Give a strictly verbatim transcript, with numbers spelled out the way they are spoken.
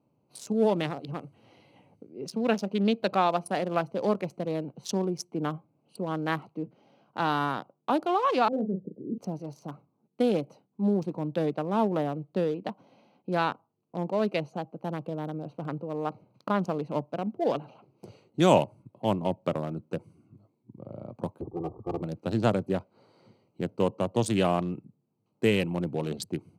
Suomea ihan suuressakin mittakaavassa erilaisten orkesterien solistina sua on nähty. Ää, aika laaja-alaisesti itse asiassa teet muusikon töitä, laulajan töitä. Ja onko oikeassa, että tänä keväänä myös vähän tuolla Kansallisoopperan puolella? Joo, on oopperalla nyt Brockhiltulat, Sormenit ja sisaret ja, ja tuota, tosiaan teen monipuolisesti